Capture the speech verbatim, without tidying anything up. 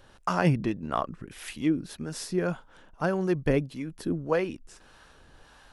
I did not refuse, monsieur. I only begged you to wait.